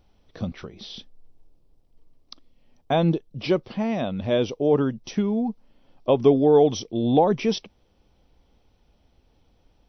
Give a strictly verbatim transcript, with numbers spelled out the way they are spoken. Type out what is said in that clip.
countries. And Japan has ordered two of the world's largest